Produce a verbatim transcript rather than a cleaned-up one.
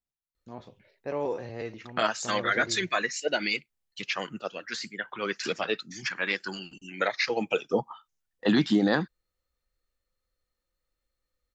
non lo so. Però, eh, diciamo, questa è Basta un una cosa ragazzo in che... palestra da me che ha un tatuaggio simile a quello che tu vuoi fare tu, cioè praticamente un, un braccio completo, e lui tiene